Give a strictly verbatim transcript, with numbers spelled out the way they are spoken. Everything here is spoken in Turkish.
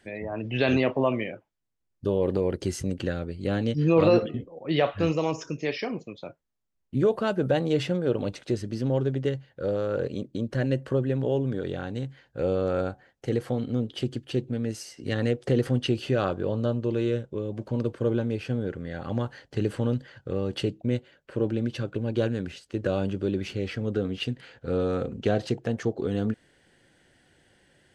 Ve yani düzenli yapılamıyor. Doğru doğru kesinlikle abi. Yani Sizin abi orada ben- yaptığın zaman sıkıntı yaşıyor musun sen? yok abi ben yaşamıyorum açıkçası. Bizim orada bir de e, in- internet problemi olmuyor yani. E, telefonun çekip çekmemesi yani hep telefon çekiyor abi. Ondan dolayı e, bu konuda problem yaşamıyorum ya. Ama telefonun e, çekme problemi hiç aklıma gelmemişti. Daha önce böyle bir şey yaşamadığım için e, gerçekten çok önemli